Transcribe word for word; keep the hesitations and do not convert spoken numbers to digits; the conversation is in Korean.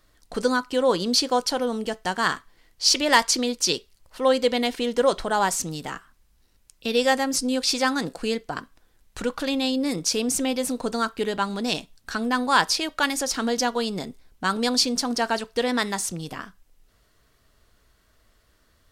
고등학교로 임시 거처를 옮겼다가 십 일 아침 일찍 플로이드 베네필드로 돌아왔습니다. 에릭 아담스 뉴욕 시장은 구 일 밤 브루클린에 있는 제임스 메디슨 고등학교를 방문해 강당과 체육관에서 잠을 자고 있는 망명 신청자 가족들을 만났습니다.